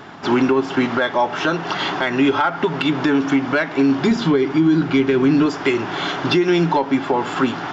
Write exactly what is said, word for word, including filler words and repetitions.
Windows feedback option, and you have to give them feedback. In this way you will get a Windows ten genuine copy for free.